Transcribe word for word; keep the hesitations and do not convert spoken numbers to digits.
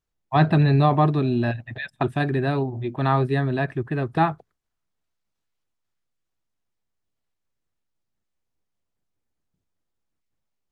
وانت من النوع برضو اللي بيصحى الفجر ده وبيكون عاوز يعمل اكل وكده وبتاع؟